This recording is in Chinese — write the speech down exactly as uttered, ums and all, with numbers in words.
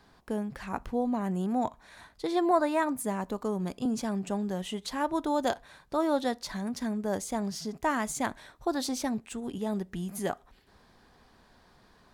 跟卡波马尼貘，这些貘的样子啊，都跟我们印象中的是差不多的，都有着长长的像是大象或者是像猪一样的鼻子哦。